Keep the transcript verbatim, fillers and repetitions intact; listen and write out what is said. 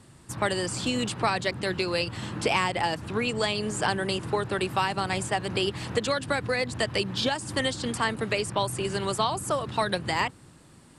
It's part of this huge project they're doing to add uh, three lanes underneath four thirty-five on I seventy. The George Brett Bridge that they just finished in time for baseball season was also a part of that.